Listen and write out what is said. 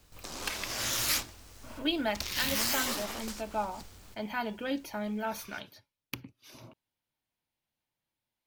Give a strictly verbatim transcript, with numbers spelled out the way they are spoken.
We met Alexander in the bar and had a great time last night.